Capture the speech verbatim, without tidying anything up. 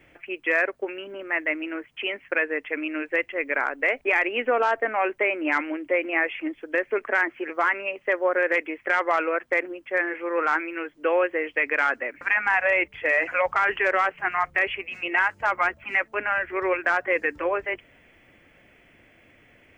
Figer cu minime de minus cincisprezece minus zece grade, iar izolat în Oltenia, Muntenia și în sud-estul Transilvaniei se vor înregistra valori termice în jurul la minus douăzeci de grade. Vremea rece, local geroasă noaptea și dimineața, va ține până în jurul datei de douăzeci